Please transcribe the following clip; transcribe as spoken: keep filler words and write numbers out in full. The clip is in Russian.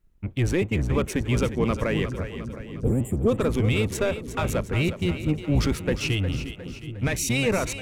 из этих двадцати законопроектов. Вот, разумеется, о запрете ужесточений. На сей раз